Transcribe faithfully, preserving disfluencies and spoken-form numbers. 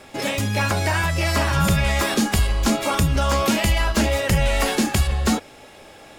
Le encanta que la vean cuando ella perrea.